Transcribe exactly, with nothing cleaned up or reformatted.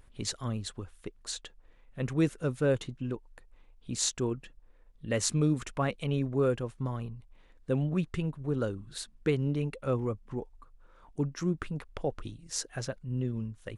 His eyes were fixed, and with averted look he stood, less moved by any word of mine than weeping willows bending o'er a brook, or drooping poppies as at noon they